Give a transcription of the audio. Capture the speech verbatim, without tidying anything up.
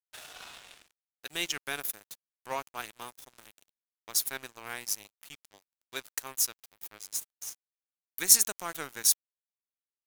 A major benefit brought by Imam Khomeini was familiarizing people with the concept of resistance. This is the part of this